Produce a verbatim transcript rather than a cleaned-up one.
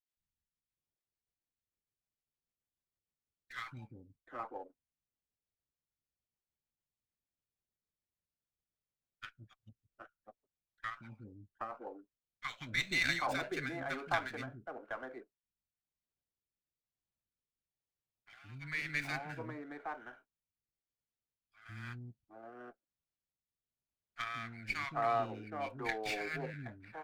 ครับผมครับผมครับผมครับผมของของบิ๊กนี่อายุของน้องสั้นใช่ไหมปิ่นนี่อายุถ้าจำไม่ผิดสั้นใช่ไหมถ้าผมจำไม่ผิดก็ไม่ไม่อ๋อสั้นก็ไม่ไม่สั้นนะอ่าอ๋ออ่าผมชอบอ่าดูผมชอบดูพวกแอคชั่